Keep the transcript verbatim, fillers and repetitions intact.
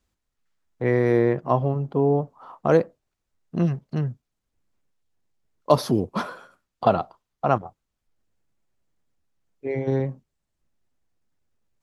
えー、あ、本当あれ、うん、うん。あ、そう。あら、あらま。えー